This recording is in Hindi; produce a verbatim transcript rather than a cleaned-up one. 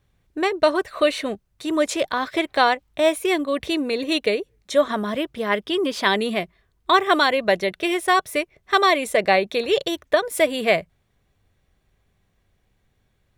मैं बहुत खुश हूँ कि मुझे आख़िरकार ऐसी अंगूठी मिल ही गई जो हमारे प्यार की निशानी है और हमारे बजट के हिसाब से हमारी सगाई के लिए एकदम सही है।